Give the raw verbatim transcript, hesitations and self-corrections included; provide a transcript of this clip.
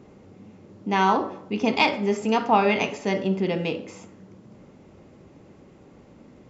now we can add the Singaporean accent into the mix